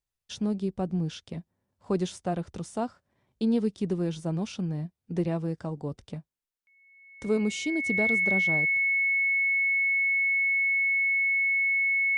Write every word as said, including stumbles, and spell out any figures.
ноги и подмышки, ходишь в старых трусах и не выкидываешь заношенные, дырявые колготки. Твой мужчина тебя раздражает.